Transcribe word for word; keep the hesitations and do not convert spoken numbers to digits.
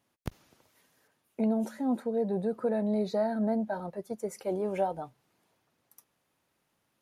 Une entrée entourée de deux colonnes légères mène par un petit escalier au jardin.